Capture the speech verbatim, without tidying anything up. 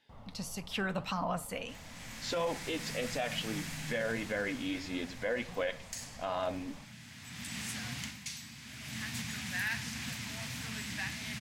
to secure the policy? So it's it's actually very, very easy. It's very quick. Um,